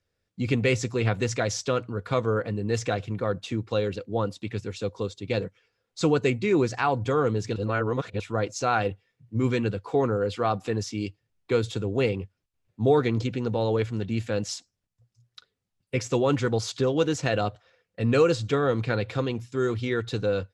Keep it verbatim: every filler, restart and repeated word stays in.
you can basically have this guy stunt and recover, and then this guy can guard two players at once because they're so close together. So what they do is Al Durham is going to line against right side, move into the corner as Rob Phinisee goes to the wing. Morgan keeping the ball away from the defense, takes the one dribble still with his head up, and notice Durham kind of coming through here to the